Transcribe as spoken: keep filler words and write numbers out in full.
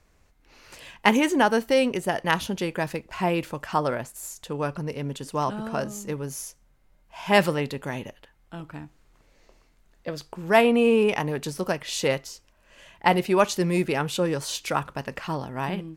And here's another thing, is that National Geographic paid for colorists to work on the image as well, oh. because it was heavily degraded. Okay. It was grainy and it would just look like shit. And if you watch the movie, I'm sure you're struck by the color, right? Mm.